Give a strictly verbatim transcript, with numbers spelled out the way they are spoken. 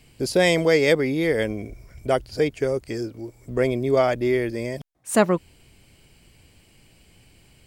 The same way every year, and Doctor Sachuk is bringing new ideas in. Several